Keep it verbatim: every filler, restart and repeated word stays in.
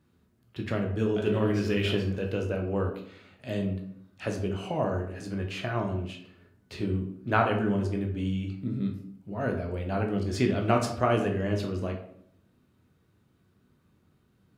to try to build an organization that does that work. And has been hard, has been a challenge to, not everyone is going to be mm-hmm. wired that way. Not everyone's going to see it. I'm not surprised that your answer was like,